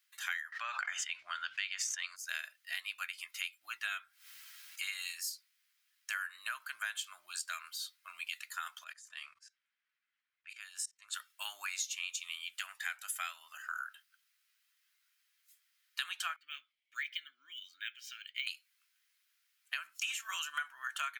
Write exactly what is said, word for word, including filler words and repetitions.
entire book, I think one of the biggest things that anybody can take with them is there are no conventional wisdoms when we get to complex things, because things are always changing and you don't have to follow the herd. Then we talked about breaking the rules in episode eight. Now, these rules, remember, we were talking